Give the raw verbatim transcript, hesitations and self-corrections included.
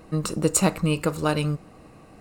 the technique of letting